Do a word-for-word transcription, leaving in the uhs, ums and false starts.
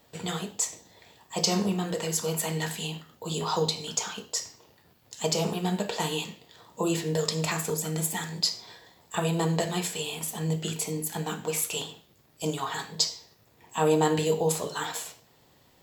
Good night. I don't remember those words I love you or you holding me tight. I don't remember playing or even building castles in the sand. I remember my fears and the beatings and that whiskey in your hand. I remember your awful laugh.